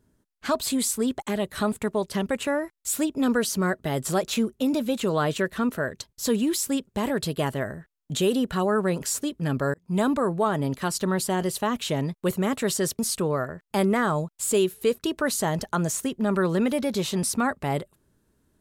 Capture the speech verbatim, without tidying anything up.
Helps you sleep at a comfortable temperature? Sleep Number Smart Beds let you individualize your comfort so you sleep better together. J D Power ranks Sleep Number number one in customer satisfaction with mattresses in store. And now, save fifty percent on the Sleep Number Limited Edition Smart Bed